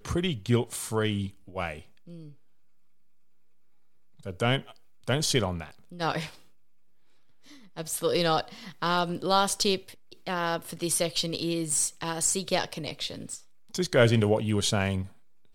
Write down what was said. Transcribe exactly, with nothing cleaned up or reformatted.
pretty guilt-free way. Mm. So don't don't sit on that. No, absolutely not. Um, last tip uh, for this section is uh, seek out connections. This goes into what you were saying